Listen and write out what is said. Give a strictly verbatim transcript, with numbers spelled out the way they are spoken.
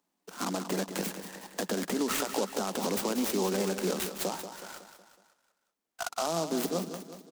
عملت لك كذا، قتلت له الشكوى بتاعته خلاص، هو نسي هو جاي لك ليه اصلا، صح؟ اه بالظبط.